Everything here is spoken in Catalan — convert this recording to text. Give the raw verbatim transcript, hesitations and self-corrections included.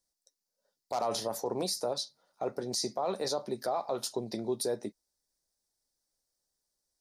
Per als reformistes, el principal és aplicar els continguts ètics.